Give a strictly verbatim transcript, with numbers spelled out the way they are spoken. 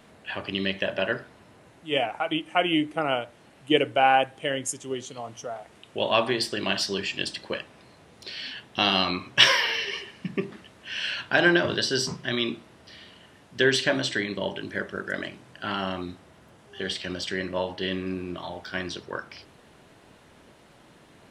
how can you make that better? Yeah, how do you, how do you kind of get a bad pairing situation on track? Well, obviously my solution is to quit. Um, I don't know. This is, I mean, there's chemistry involved in pair programming. Um, there's chemistry involved in all kinds of work.